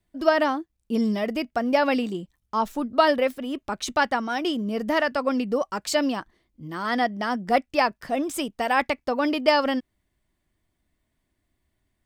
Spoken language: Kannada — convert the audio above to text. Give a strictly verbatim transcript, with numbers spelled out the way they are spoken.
ಹೋದ್ವಾರ ಇಲ್ಲ್ ನಡ್ದಿದ್ ಪಂದ್ಯಾವಳಿಲಿ ಆ ಫುಟ್ಬಾಲ್ ರೆಫರಿ ಪಕ್ಷಪಾತ ಮಾಡಿ ನಿರ್ಧಾರ ತಗೊಂಡಿದ್ದು ಅಕ್ಷಮ್ಯ. ನಾನದ್ನ ಗಟ್ಯಾಗ್ ಖಂಡ್ಸಿ ತರಾಟೆಗ್ ತಗೊಂಡಿದ್ದೆ ಅವ್ರನ್ನ.